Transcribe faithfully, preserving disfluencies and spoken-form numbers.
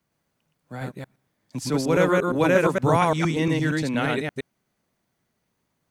Right? Yeah. And so whatever whatever brought you in here tonight,